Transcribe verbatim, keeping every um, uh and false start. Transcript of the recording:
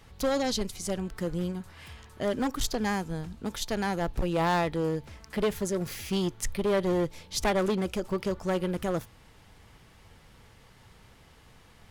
toda a gente fizer um bocadinho, uh, não custa nada, não custa nada apoiar, uh, querer fazer um feat, querer uh, estar ali naquele, com aquele colega naquela